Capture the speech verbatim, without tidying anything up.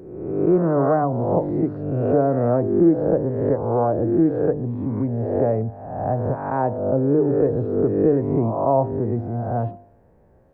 in and around the top six in Germany. I do expect them to get right. I do expect them to win this game and to add a little bit of stability after this international.